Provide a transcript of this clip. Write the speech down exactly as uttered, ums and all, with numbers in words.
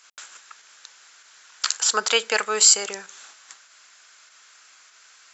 смотреть первую серию